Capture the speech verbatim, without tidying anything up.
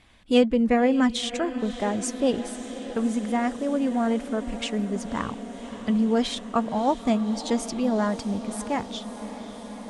He had been very much struck with Guy's face. It was exactly what he wanted for a picture he was about, and he wished of all things just to be allowed to make a sketch.